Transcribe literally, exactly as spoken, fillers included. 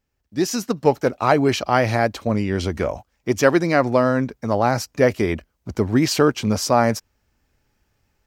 This is the book that I wish I had twenty years ago. It's everything I've learned in the last decade with the research and the science.